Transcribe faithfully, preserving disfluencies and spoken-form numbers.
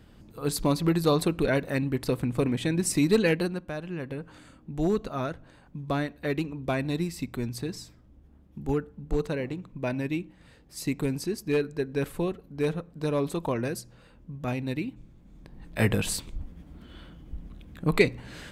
responsibility is also to add n bits of information. The serial adder and the parallel adder both are bi adding binary sequences. Both both are adding binary sequences. They're, they're therefore they're they're also called as binary adders. Okay,